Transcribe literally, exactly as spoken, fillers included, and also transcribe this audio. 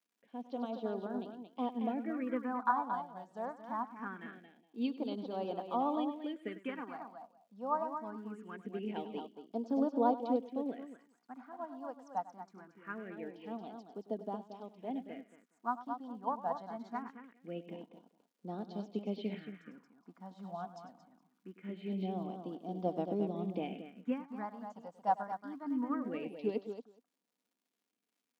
Customize your learning. At Margaritaville Island Resort Cap Cana, you can enjoy an all-inclusive getaway. Your employees want to be healthy and to live life to its fullest. But how are you expected to empower your talent with the best health benefits while keeping your budget in check? Wake up. Not just because you have to, because you want to. Because you know at the end of every long day, get ready to discover even more ways to experience.